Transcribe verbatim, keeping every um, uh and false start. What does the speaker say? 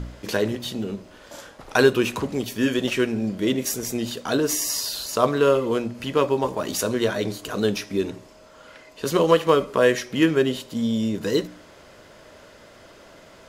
die kleinen Hütchen und alle durchgucken. Ich will, wenn ich schon wenigstens nicht alles sammle und Pipapo mache, weil ich sammle ja eigentlich gerne in Spielen. Ich lasse mir auch manchmal bei Spielen, wenn ich die Welt